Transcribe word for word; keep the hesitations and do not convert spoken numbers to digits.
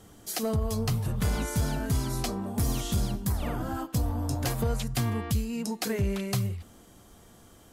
Slow, dança em slow motion. Tá a fazer tudo o que vou crer.